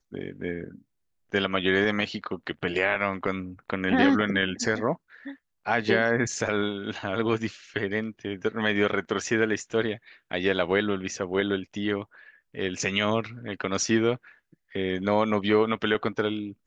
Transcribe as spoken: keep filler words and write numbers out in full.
de, de, de la mayoría de México que pelearon con, con el diablo en el cerro. Sí. Allá es al- algo diferente, de- medio retorcida la historia. Allá el abuelo, el bisabuelo, el tío, el señor, el conocido, eh, no, no vio, no peleó contra el